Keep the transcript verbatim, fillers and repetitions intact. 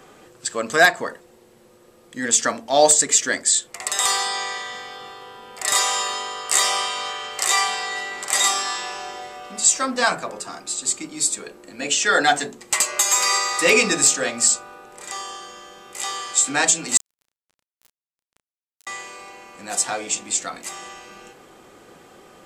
Let's go ahead and play that chord. You're going to strum all six strings. And just strum down a couple times. Just get used to it. And make sure not to dig into the strings. Just imagine that you... And that's how you should be strumming.